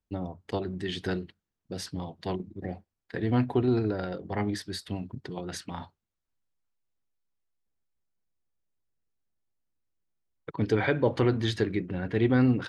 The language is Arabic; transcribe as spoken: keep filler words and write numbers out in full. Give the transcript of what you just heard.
أنا أبطال الديجيتال، بسمع أبطال الكرة، تقريبا كل آه، برامج سبيستون كنت بقعد أسمعها. كنت بحب أبطال الديجيتال جدا، أنا تقريبا